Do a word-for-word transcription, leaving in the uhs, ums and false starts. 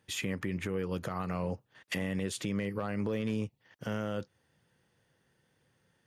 champion Joey Logano and his teammate Ryan Blaney uh,